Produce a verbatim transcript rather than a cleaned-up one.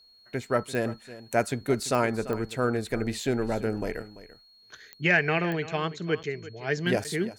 reps in, that's a good sign that the return is going to be sooner rather than later. Yeah, not only Thompson, but James Wiseman yes, too. Yes.